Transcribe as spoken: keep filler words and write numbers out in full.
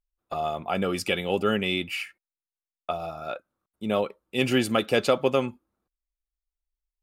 Um, I know he's getting older in age. Uh, you know, injuries might catch up with him.